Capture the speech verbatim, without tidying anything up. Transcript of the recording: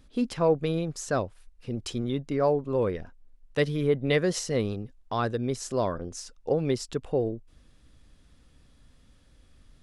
He told me himself, continued the old lawyer, that he had never seen either Miss Lawrence or Mister Paul